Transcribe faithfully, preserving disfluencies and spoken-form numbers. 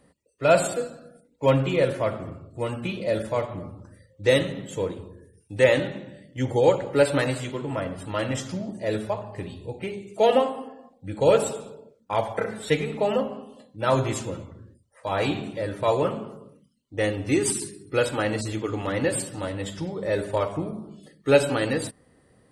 plus twenty alpha two, twenty alpha two. Then, sorry, then you got plus minus equal to minus, minus two alpha three, okay, comma, because after second comma, now this one, five alpha one, then this plus minus is equal to minus, minus two alpha two, plus minus